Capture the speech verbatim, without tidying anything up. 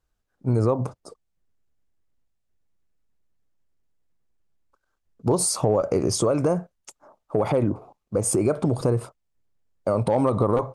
نظبط. بص، هو السؤال ده هو حلو بس اجابته مختلفه. يعني انت عمرك جربت